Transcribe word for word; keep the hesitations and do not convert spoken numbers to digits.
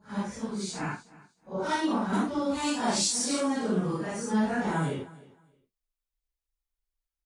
獲得した。他にも関東大会出場などの部活が多々ある。